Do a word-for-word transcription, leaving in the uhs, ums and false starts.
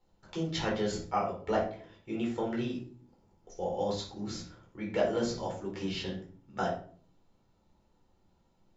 Parking charges are applied uniformly for all schools, regardless of location, but